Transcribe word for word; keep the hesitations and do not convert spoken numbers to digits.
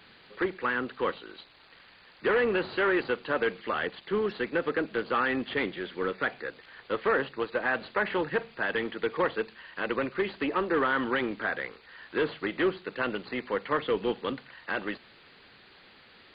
pre-planned courses. During this series of tethered flights, two significant design changes were effected. The first was to add special hip padding to the corset and to increase the underarm ring padding. This reduced the tendency for torso movement and